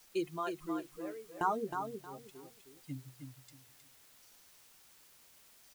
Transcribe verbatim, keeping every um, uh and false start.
It might be very valuable to you.